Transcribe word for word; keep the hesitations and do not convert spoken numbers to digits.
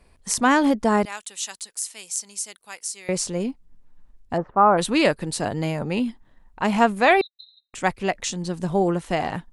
The smile had died out of Shattuck's face, and he said quite seriously, "As far as we are concerned, Naomi, I have very recollections of the whole affair.